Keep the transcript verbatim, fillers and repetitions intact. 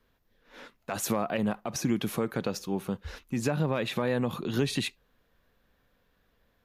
Das war eine absolute Vollkatastrophe. Die Sache war, ich war ja noch richtig